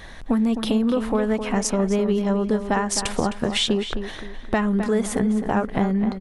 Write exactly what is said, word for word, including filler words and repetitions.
When they came before the castle, they beheld a vast flock of sheep, boundless and without end.